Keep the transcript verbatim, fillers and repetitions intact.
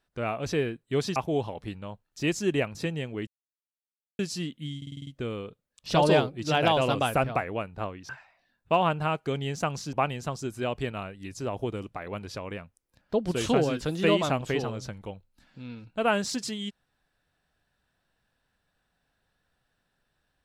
对啊，而且游戏大获好评哦，截至两千年为世纪一的销量已经来到了三百万套以上，包含它隔年上市、八年上市的资料片啊，也至少获得了百万的销量，都不错，成绩都非常非常的成功。嗯，那当然世纪一